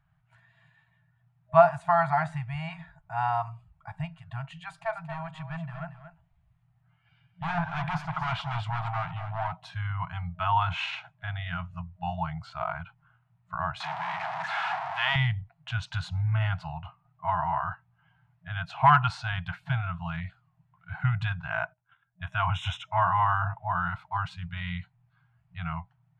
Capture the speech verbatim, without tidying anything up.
But as far as R C B, um, I think, don't you just kind of do what you've been doing? Yeah, I guess the question is whether or not you want to embellish any of the bowling side for R C B. They just dismantled R R, and it's hard to say definitively who did that. If that was just R R or if R C B, you know,